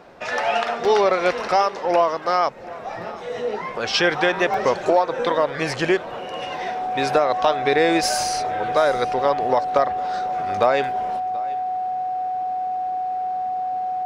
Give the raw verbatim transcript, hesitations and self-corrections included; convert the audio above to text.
Бұл ырғытқан ұлағына шерденеп қуанып тұрған мезгілі. Біздағы таң береміз. Мұнда ырғытылған ұлақтар дайым